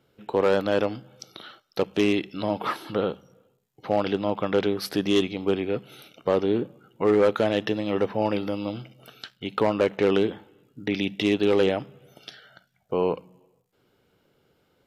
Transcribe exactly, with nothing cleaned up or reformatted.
കുറേ നേരം തപ്പി നോക്കേണ്ട ഫോണിൽ നോക്കേണ്ട ഒരു സ്ഥിതിയായിരിക്കും വരിക. അപ്പോൾ അത് ഒഴിവാക്കാനായിട്ട് നിങ്ങളുടെ ഫോണിൽ നിന്നും ഈ കോണ്ടാക്റ്റുകൾ ഡിലീറ്റ് ചെയ്ത് കളയാം. അപ്പോൾ